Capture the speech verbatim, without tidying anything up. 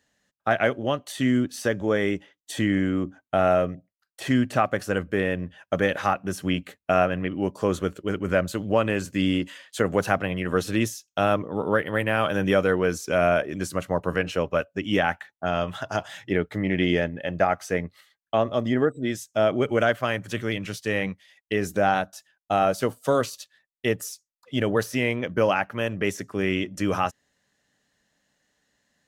I, I want to segue to um, two topics that have been a bit hot this week, um, and maybe we'll close with, with with them. So one is the sort of what's happening in universities um, right right now, and then the other was uh, this is much more provincial, but the E A C, um, you know, community and and doxing. On, on the universities, uh, what, what I find particularly interesting is that uh, so first, it's you know we're seeing Bill Ackman basically do hostile